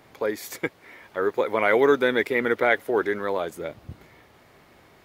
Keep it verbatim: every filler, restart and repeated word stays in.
placed. I repl- when I ordered them, it came in a pack four. Didn't realize that.